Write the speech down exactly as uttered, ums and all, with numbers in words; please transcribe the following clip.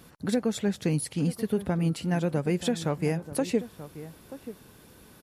Grzegorz Leszczyński, Instytut Pamięci Narodowej w Rzeszowie. Co się